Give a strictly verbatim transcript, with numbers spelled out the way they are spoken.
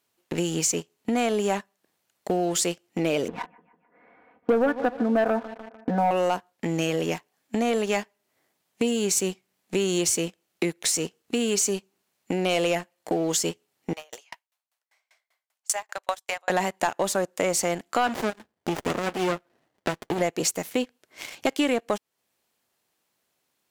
viisi neljä kuusi neljä ja WhatsApp-numero nolla neljä neljä viisi viisi yksi viisi neljä kuusi neljä. Sähköpostia voi lähettää osoitteeseen kansan piste radio piste yle piste fi ja kirjeposti